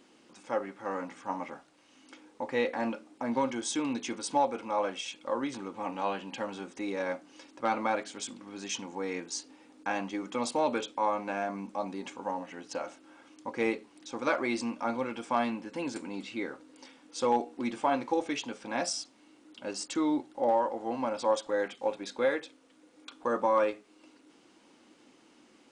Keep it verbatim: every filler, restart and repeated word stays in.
the Fabry power interferometer. Okay, and I'm going to assume that you have a small bit of knowledge, or reasonable amount of knowledge, in terms of the, uh, the mathematics for superposition of waves, and you've done a small bit on, um, on the interferometer itself. Okay, so for that reason I'm going to define the things that we need here. So we define the coefficient of finesse as two r over one minus r squared all to be squared, whereby